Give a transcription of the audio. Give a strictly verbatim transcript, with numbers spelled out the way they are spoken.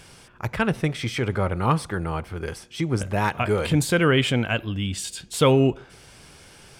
I kind of think she should have got an Oscar nod for this. She was that good. Uh, consideration at least. So